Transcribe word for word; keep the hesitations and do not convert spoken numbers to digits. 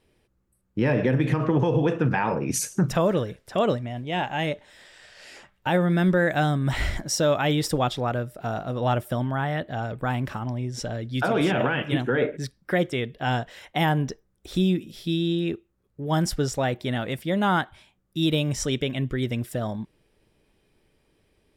Yeah, you got to be comfortable with the valleys. Totally, totally, man. Yeah, I I remember. Um, so I used to watch a lot of uh, a lot of Film Riot, uh, Ryan Connolly's uh, YouTube. Oh yeah, show. Ryan, he's you know, great. He's a great dude. Uh, and he he once was like, you know, if you're not eating, sleeping, and breathing film,